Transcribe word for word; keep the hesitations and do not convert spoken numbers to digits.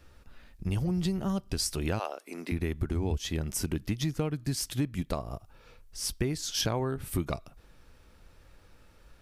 日本人アーティストやインディレーベルを支援するデジタルディストリビューター、スペースシャワーフガ。